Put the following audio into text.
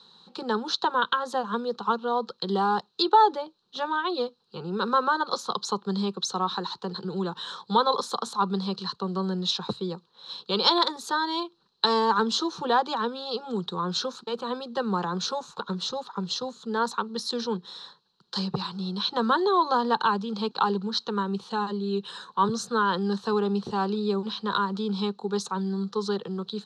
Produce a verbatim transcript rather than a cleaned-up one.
كنا مجتمع أعزل عم يتعرّض لإبادة جماعية، يعني ما ما مانا القصّة أبسط من هيك بصراحة لحتى نه نقولها، ومانا القصّة أصعب من هيك لحتى نضلنا نشرح فيها، يعني أنا إنسانة آآ عم شوف ولادي عم يموتوا، عم شوف بيتي عم يتدمّر، عم شوف عم شوف عم شوف ناس عم بالسجون، طيب يعني نحن مالنا والله هلأ قاعدين هيك قالب مجتمع مثالي وعم نصنع إنه ثورة مثالية ونحن قاعدين هيك وبس عم ننتظر إنه كيف